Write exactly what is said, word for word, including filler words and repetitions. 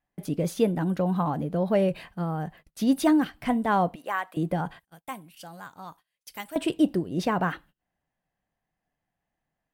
几个线当中哈，你都会呃即将啊看到比亚迪的呃诞生了啊，赶快去一睹一下吧。